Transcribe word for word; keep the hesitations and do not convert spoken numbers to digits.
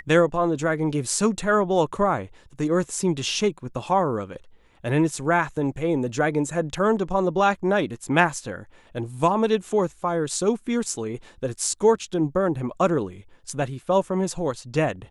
Thereupon the dragon gave so terrible a cry that the earth seemed to shake with the horror of it, and in its wrath and pain the dragon's head turned upon the Black Knight, its master, and vomited forth fire so fiercely that it scorched and burned him utterly, so that he fell from his horse dead.